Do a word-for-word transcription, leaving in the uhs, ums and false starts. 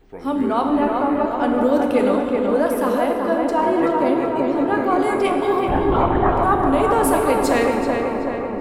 हम नव लैपटॉपक अनुरोध केलहुँ मुदा सहायक कर्मचारी लोकनि हमरा कहलनि जे ओ हमरा लैपटॉप नहि दऽ सकैत छथि।